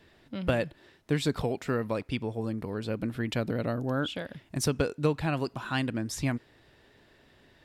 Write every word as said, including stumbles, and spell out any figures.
Mm-hmm. But there's a culture of like people holding doors open for each other at our work. Sure. And so, but they'll kind of look behind them and see them.